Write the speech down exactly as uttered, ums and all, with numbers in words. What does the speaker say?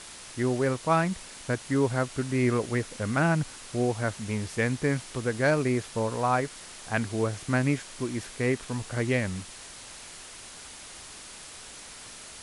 you will find that you have to deal with a man who has been sentenced to the galleys for life and who has managed to escape from Cayenne.